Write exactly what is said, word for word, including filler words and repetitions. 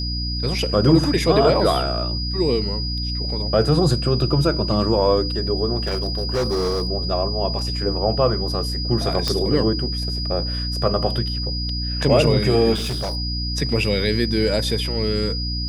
De toute façon, Bah, de pour le coup, ouf. les choix des Ah, Warriors, bah, toujours eux, moi. Je suis toujours content. bah, de toute façon, c'est toujours des trucs comme ça. Quand t'as un joueur euh, qui est de renom qui arrive dans ton club, euh, bon, généralement, à part si tu l'aimes vraiment pas, mais bon, ça c'est cool, ça fait Ah, un peu c'est de trop bien. renouveau et tout. Puis ça, c'est pas, c'est pas n'importe qui, quoi. Après, moi, Ouais, donc, j'aurais. euh, je sais pas. Tu sais que moi, j'aurais rêvé de association euh,